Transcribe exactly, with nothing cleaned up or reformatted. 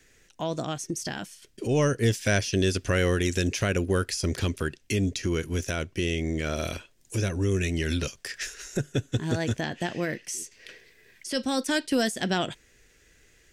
all the awesome stuff. Or if fashion is a priority, then try to work some comfort into it without being, uh, without ruining your look. I like that. That works. So Paul, talk to us about